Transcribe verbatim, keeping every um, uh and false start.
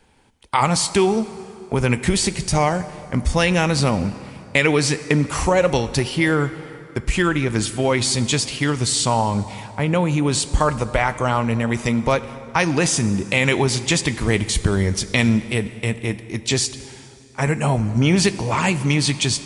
on a stool with an acoustic guitar and playing on his own. And it was incredible to hear the purity of his voice and just hear the song. I know he was part of the background and everything, but I listened, and it was just a great experience. And it it it, it just, I don't know, music, live music just